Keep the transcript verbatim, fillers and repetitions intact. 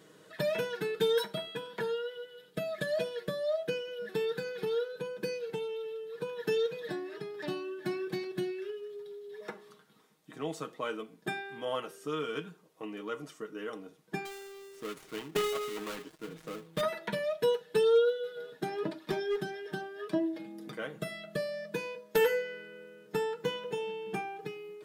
You can also play the minor third on the eleventh fret there, on the third string, up to the major third. So, okay.